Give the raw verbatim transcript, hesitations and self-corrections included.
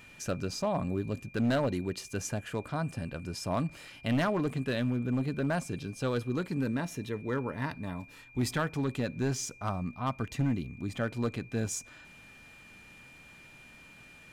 of the song. We've looked at the melody, which is the sexual content of the song, and now we're looking at the, and we've been looking at the message. And so as we look at the message of where we're at now, we start to look at this um, opportunity. We start to look at this